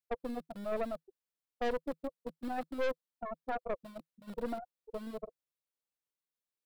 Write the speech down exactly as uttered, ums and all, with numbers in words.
നടത്തുന്ന സമ്മേളനത്തിൽ പരിശുദ്ധ ഇഗ്നാറ്റിയോസ് സാക്ഷാ പ്രസംഗം മന്ത്രിമാർ തുടങ്ങിയവർ